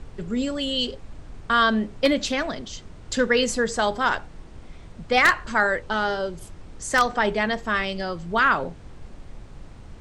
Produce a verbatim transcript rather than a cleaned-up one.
really um, in a challenge to raise herself up. That part of self-identifying of, wow,